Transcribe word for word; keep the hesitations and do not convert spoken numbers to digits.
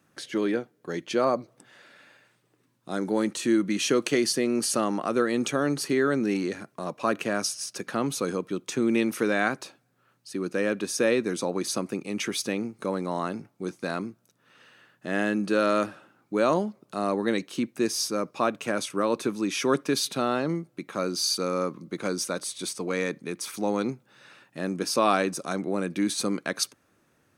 Thanks, Julia. Great job. I'm going to be showcasing some other interns here in the uh, podcasts to come, so I hope you'll tune in for that, see what they have to say. There's always something interesting going on with them. And, uh, well, uh, we're going to keep this uh, podcast relatively short this time because uh, because that's just the way it, it's flowing. And besides, I want to do some exp-